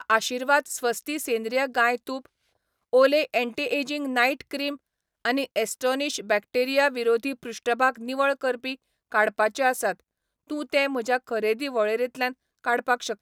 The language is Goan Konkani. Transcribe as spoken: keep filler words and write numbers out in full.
आशीर्वाद स्वस्ति सेंद्रीय गाय तूप, ओले एंटी एजिंग नाईट क्रीम आनी ॲस्टोनिश बॅक्टेरिया विरोधी पृष्ठभाग निवळ करपी काडपाचे आसात, तूं ते म्हज्या खरेदी वळेरेंतल्यान काडपाक शकता?